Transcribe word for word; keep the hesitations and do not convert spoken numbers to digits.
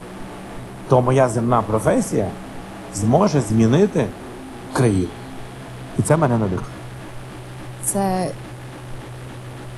то моя земна професія зможе змінити країну. І це мене надихає. Це